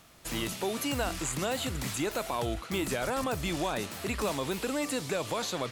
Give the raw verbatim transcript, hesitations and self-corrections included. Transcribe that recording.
Если есть паутина, значит где-то паук. Медиарама би уай. Реклама в интернете для вашего